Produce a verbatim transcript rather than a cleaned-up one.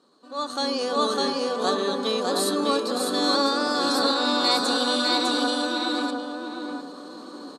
وخير الخلق أسوتنا